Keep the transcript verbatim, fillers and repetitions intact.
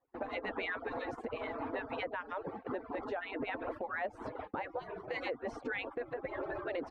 by the bamboos in the Vietnam, the, the giant bamboo forest. I love the, the strength of the bamboo and its